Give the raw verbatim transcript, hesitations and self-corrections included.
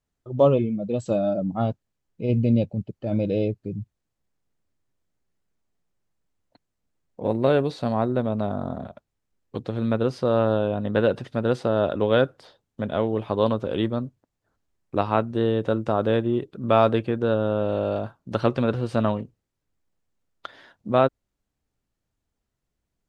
أخبار المدرسة معاك؟ إيه الدنيا، كنت بتعمل إيه كده؟ والله بص يا معلم، انا كنت في المدرسه. يعني بدات في مدرسه لغات من اول حضانه تقريبا لحد تالتة اعدادي. بعد كده دخلت مدرسه ثانوي. بعد